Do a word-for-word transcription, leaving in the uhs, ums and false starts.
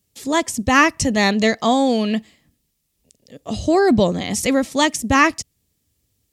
reflects back to them their own horribleness. It reflects back to